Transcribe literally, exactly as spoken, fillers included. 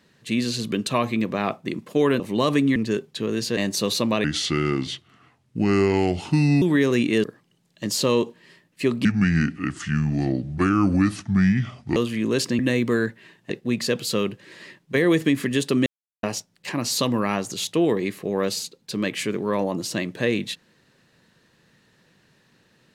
Jesus has been talking about the importance of loving your to, to this, and so somebody says, well, who really is? And so if you'll give me, if you will bear with me. Those of you listening, neighbor, at week's episode, bear with me for just a minute. I kind of summarize the story for us to make sure that we're all on the same page.